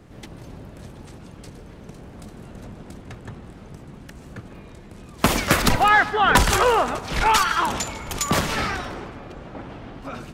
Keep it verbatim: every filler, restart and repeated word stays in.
Firefly!